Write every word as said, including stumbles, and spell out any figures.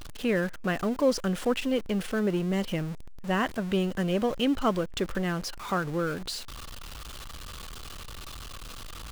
Here, my uncle's unfortunate infirmity met him, that of being unable in public to pronounce hard words.